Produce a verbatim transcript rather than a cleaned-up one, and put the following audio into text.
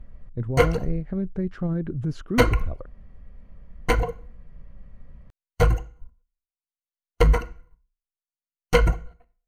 And why haven't they tried the screw propeller?